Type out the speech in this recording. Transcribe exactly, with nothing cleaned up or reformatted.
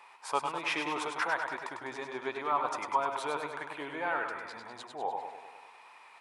Suddenly she was attracted to his individuality by observing peculiarities in his walk.